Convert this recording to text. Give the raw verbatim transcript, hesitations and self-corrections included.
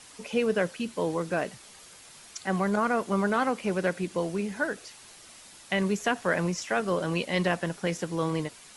okay with our people, we're good. And we're not, when we're not okay with our people, we hurt and we suffer and we struggle and we end up in a place of loneliness.